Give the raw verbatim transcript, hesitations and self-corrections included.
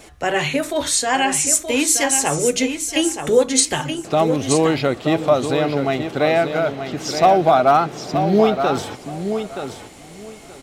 para reforçar a assistência à saúde em todo o estado. Estamos hoje aqui fazendo uma entrega que salvará muitas, muitas